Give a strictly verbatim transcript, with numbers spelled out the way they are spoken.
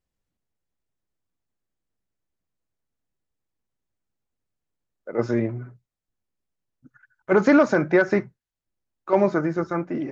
Pero sí, pero sí lo sentí así, ¿cómo se dice, Santi?